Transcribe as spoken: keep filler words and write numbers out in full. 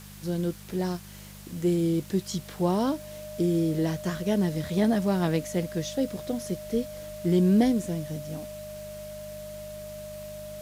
Dans un autre plat, des petits pois. Et la targa n'avait rien à voir avec celle que je fais. Et pourtant, c'était les mêmes ingrédients.